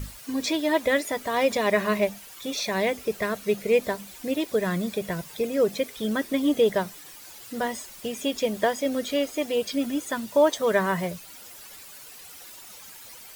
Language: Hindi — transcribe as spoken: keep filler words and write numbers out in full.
मुझे यह डर सताए जा रहा है कि शायद किताब विक्रेता मेरी पुरानी किताब के लिए उचित कीमत नहीं देगा। बस इसी चिंता से मुझे इसे बेचने में संकोच हो रहा है।